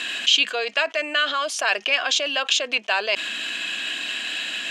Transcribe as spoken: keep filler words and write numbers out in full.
शिकयता तेन्ना हांव सारकें अशें लक्ष दितालें.